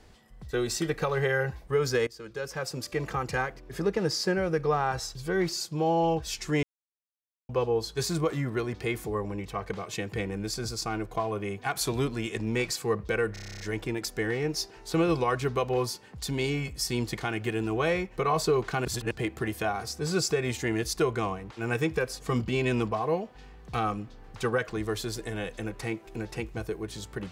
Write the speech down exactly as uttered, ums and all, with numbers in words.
So we see the color here, rosé, so it does have some skin contact. If you look in the center of the glass, it's very small stream bubbles. This is what you really pay for when you talk about champagne, and this is a sign of quality. Absolutely, it makes for a better drinking experience. Some of the larger bubbles, to me, seem to kind of get in the way, but also kind of dissipate pretty fast. This is a steady stream, it's still going. And I think that's from being in the bottle um, directly versus in a, in a tank in a tank method, which is pretty